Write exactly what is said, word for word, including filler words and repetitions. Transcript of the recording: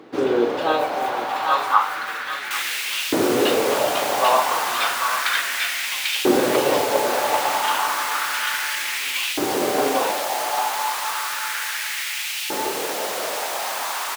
คือถ้าเราขับ